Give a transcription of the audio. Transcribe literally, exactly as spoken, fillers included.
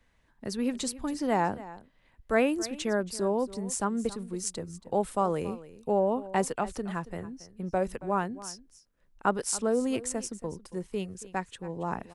As we have just pointed out, brains which are absorbed in some bit of wisdom or folly, or, as it often happens, in both at once, are but slowly accessible to the things of actual life.